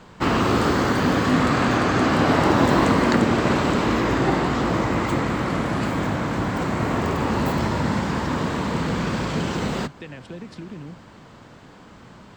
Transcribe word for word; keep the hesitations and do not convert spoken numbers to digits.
Den er jo slet ikke slut endnu.